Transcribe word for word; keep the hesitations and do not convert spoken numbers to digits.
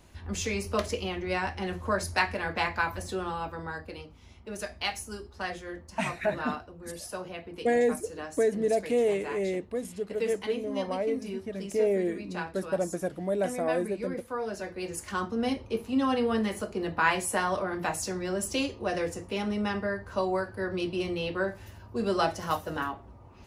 I'm sure you spoke to Andrea, and of course Beck in our back office doing all of our marketing. It was our absolute pleasure to help you out. We're so happy that pues, you trusted us pues in mira this great que, eh, pues yo creo if there's que, anything that we can do, please feel free to reach out pues to para us. Como and remember, your referral is our greatest compliment. If you know anyone that's looking to buy, sell, or invest in real estate, whether it's a family member, coworker, maybe a neighbor, we would love to help them out.